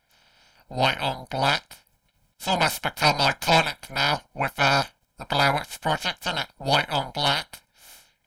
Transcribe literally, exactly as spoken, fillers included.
white on black. It's almost become iconic now with uh, the Blair Witch Project, isn't it? White on black.